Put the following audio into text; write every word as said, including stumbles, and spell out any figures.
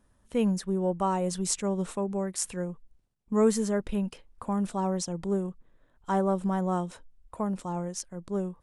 Things we will buy as we stroll the faubourgs through. Roses are pink, cornflowers are blue. I love my love, cornflowers are blue.